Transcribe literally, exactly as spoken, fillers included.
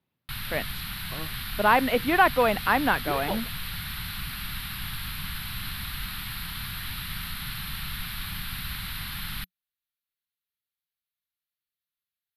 Print. Oh. But I'm. If you're not going, I'm not going. No.